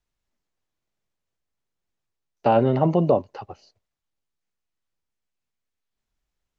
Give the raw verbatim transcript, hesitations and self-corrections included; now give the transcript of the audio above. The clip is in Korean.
나는 한 번도 안 타봤어.